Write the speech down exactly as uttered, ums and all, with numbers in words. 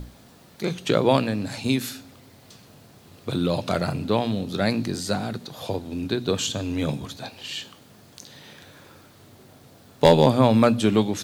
یک جوان نحیف و لاغرندام و رنگ زرد خوابونده داشتن می آوردنش. بابا آمد جلو گفت